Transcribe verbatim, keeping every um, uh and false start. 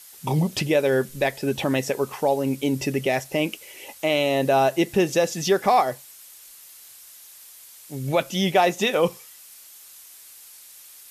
group together, back to the termites that were crawling into the gas tank, and uh, it possesses your car. What do you guys do?